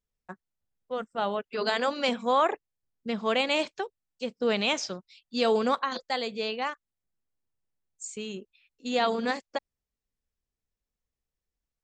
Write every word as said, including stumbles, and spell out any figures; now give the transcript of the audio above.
Por favor, yo gano mejor, mejor en esto que tú en eso. Y a uno hasta le llega, sí, y a uno hasta